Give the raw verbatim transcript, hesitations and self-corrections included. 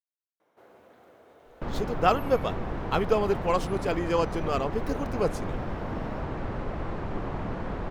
সে তো দারুণ ব্যাপার! আমি তো আমাদের পড়াশোনা চালিয়ে যাওয়ার জন্য আর অপেক্ষা করতে পারছি না।